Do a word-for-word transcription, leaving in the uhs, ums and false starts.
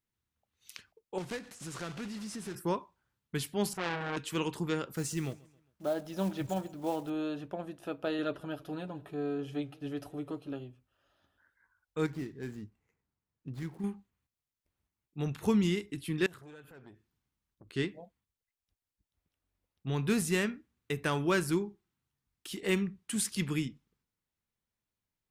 En fait, ça serait un peu difficile cette fois, mais je pense que tu vas le retrouver facilement. Bah, disons que j'ai pas envie de boire de, j'ai pas envie de faire pailler la première tournée, donc euh, je vais, je vais trouver quoi qu'il arrive. Ok, vas-y. Du coup, mon premier est une lettre de l'alphabet. Ok? Bon. Mon deuxième est un oiseau qui aime tout ce qui brille.